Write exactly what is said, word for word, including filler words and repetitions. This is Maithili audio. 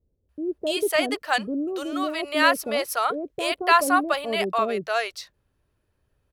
ई सदिखन दुनू विन्यासमे सँ एकटासँ पहिने अबैत अछि।